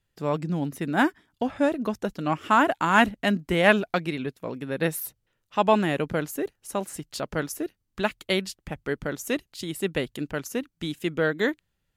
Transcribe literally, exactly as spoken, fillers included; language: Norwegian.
grillutvalg noensinne, og hør godt etter nå. Her er en del av grillutvalget deres. Habanero-pølser, salsiccia-pølser, black-aged pepper-pølser, cheesy bacon-pølser, beefy burger,